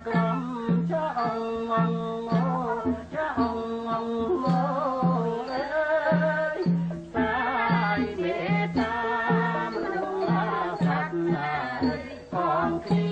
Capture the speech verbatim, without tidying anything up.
cầm cha ông ông mô cha ông ông mô ơi sai mẹ ta là sạch con khi